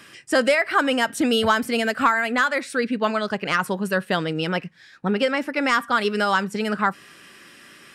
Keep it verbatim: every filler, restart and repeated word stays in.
So they're coming up to me while I'm sitting in the car. And like, now there's three people. I'm going to look like an asshole because they're filming me. I'm like, let me get my freaking mask on, even though I'm sitting in the car.